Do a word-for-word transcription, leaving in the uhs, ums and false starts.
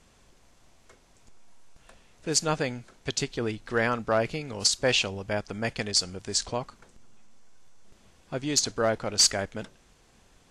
There's nothing particularly groundbreaking or special about the mechanism of this clock. I've used a Brocotte escapement